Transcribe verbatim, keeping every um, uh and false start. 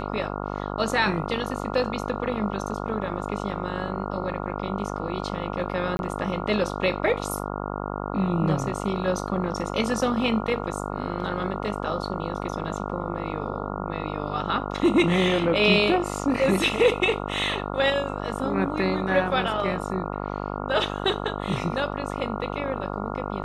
Cuidado. O sea, sí. Yo no sé si tú has visto, por ejemplo, estos programas que se llaman, o bueno, creo que en Discovery Channel, creo que hablan de esta gente, los preppers. Mm. No sé si los conoces. Esos son gente, pues, normalmente de Estados Unidos, que son así como medio, medio, ajá. Medio loquitos. eh, sí. Pues, son no muy, muy preparados. No, no, pero es gente que de verdad como que piensa